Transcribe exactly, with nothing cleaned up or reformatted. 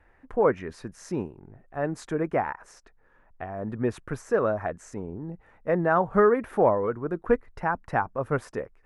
Porges had seen, and stood aghast, and Miss Priscilla had seen, and now hurried forward with a quick tap-tap of her stick.